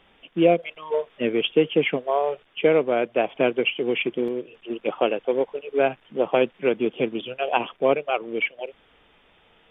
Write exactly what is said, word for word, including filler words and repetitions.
بیام اینو نوشته که شما چرا باید دفتر داشته باشید و اینجور دخالت ها بکنید و بخواید رادیو تلویزیون اخبار مربوط به شما رو